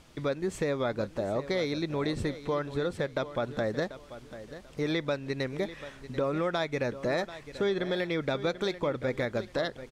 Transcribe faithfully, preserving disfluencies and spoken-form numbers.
ಬಂದು ಸೇವ್ ಆಗುತ್ತೆ. ಓಕೆ, ಇಲ್ಲಿ ನೋಡಿ ಸಿಕ್ಸ್ ಪಾಯಿಂಟ್ ಜೀರೋ ಸೆಟಪ್ ಅಂತ ಇದೆ. ಇಲ್ಲಿ ಬಂದು ನಿಮ್ಗೆ ಡೌನ್ಲೋಡ್ ಆಗಿರುತ್ತೆ. ಸೊ ಇದ್ರ ಮೇಲೆ ನೀವು ಡಬಲ್ ಕ್ಲಿಕ್ ಕೊಡ್ಬೇಕಾಗತ್ತೆ.